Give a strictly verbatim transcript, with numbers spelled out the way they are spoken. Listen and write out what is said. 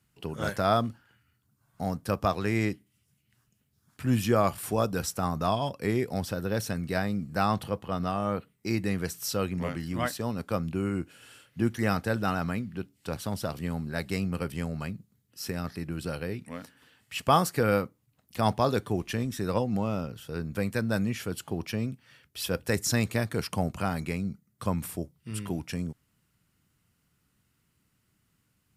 autour de ouais. la table. On t'a parlé plusieurs fois de standards et on s'adresse à une gang d'entrepreneurs et d'investisseurs immobiliers ouais. aussi. Ouais. On a comme deux, deux clientèles dans la même. De toute façon, ça revient au, la game revient au même. C'est entre les deux oreilles. Ouais. Puis je pense que quand on parle de coaching, c'est drôle. Moi, ça fait une vingtaine d'années que je fais du coaching. Puis ça fait peut-être cinq ans que je comprends en game comme faut, mmh. du coaching.